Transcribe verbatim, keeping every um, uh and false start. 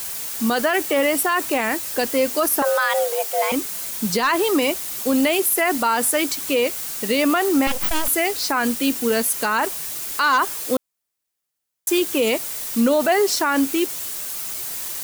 mother Teresa के कतेको सम्मान भेटलनि, जाहि में उन्नीस सौ बासठ के रेमन मैग्सेसे शांति पुरस्कार आ उन्नीस के नोबेल शांति